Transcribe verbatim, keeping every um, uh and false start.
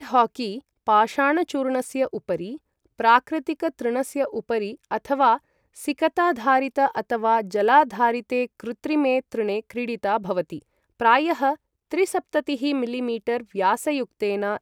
Hockey पाषाणचूर्णस्य उपरि, प्राकृतिकतृणस्य उपरि अथवा सिकताधारित अथवा जलाधारिते कृत्रिमे तृणे क्रीडिता भवति, प्रायः त्रिसप्ततिः मिलिमीटर् व्यासयुक्तेन।